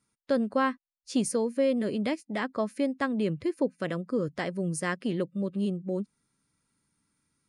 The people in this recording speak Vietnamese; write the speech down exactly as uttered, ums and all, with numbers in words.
Tuần qua, chỉ số vê en Index đã có phiên tăng điểm thuyết phục và đóng cửa tại vùng giá kỷ lục một nghìn bốn trăm